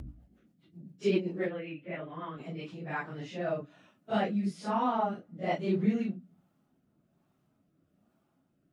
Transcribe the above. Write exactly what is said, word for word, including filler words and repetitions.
didn't really get along, and they came back on the show. But you saw that they really